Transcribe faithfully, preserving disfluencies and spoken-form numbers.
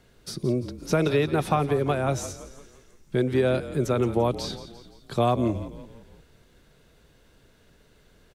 Und sein Reden erfahren wir immer erst, wenn wir in seinem Wort graben.